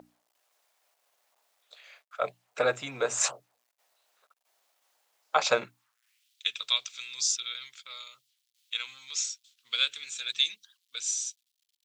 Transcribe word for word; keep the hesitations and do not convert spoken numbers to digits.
فتلاتين بس. عشان اتقطعت في النُص فاهم، ف يعني هم بُص بدأت من سنتين بس